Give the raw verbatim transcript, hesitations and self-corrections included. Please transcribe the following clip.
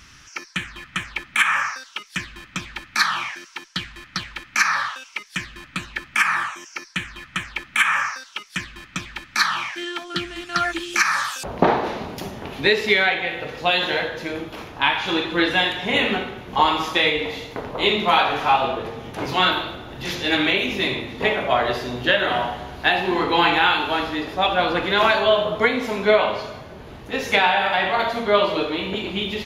This year I get the pleasure to actually present him on stage in Project Hollywood. He's one of just an amazing pickup artist in general. As we were going out and going to these clubs, I was like, you know what, well, bring some girls. This guy, I brought two girls with me, he, he just